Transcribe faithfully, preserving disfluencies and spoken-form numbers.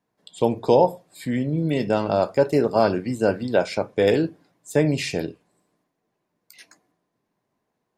Son corps fut inhumé dans la cathédrale vis-à-vis la chapelle Saint-Michel.